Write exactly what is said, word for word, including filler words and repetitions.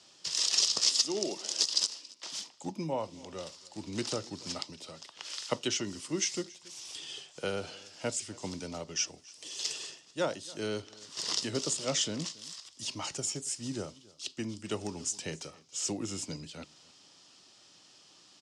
So, guten Morgen oder guten Mittag, guten Nachmittag. Habt ihr schön gefrühstückt? Äh, herzlich willkommen in der Nabelshow. Ja, ich, äh, ihr hört das Rascheln. Ich mache das jetzt wieder. Ich bin Wiederholungstäter. So ist es nämlich.